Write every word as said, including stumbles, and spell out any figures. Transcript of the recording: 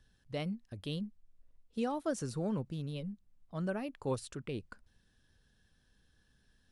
Then, again, he offers his own opinion on the right course to take.